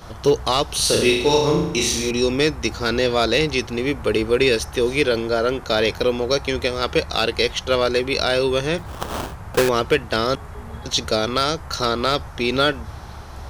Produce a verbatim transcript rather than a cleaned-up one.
तो आप सभी को हम इस वीडियो में दिखाने वाले हैं जितनी भी बड़ी बड़ी हस्ती होगी, रंगारंग कार्यक्रम होगा, क्योंकि वहाँ पे आर्केस्ट्रा वाले भी आए हुए हैं। तो वहाँ पे डांस, गाना, खाना पीना